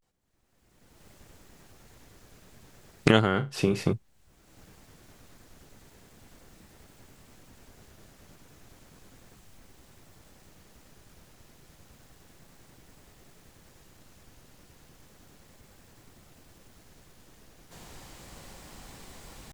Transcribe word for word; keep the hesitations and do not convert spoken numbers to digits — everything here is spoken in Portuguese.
Aham, sim, sim.